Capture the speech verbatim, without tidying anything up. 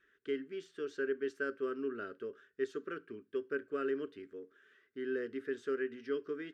che il visto sarebbe stato annullato e soprattutto per quale motivo. Il difensore di Djokovic